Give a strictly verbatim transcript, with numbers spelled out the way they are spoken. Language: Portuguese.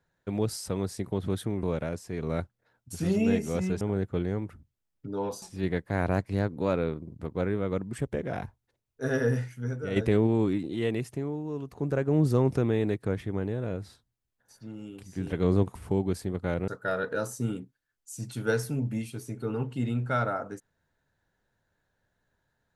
emoção, assim, como se fosse um chorar, sei lá. Como se fosse um Sim, negócio sim. assim, mano, que eu lembro. Nossa, Você fica, caraca, e agora? Agora, agora o bicho vai pegar. é E aí tem verdade. o. E e é nesse tem o luto com o dragãozão também, né? Que eu achei maneiraço. Sim, Aquele sim. dragãozão com fogo, assim, pra caramba. Nossa, cara, é assim, se tivesse um bicho assim que eu não queria encarar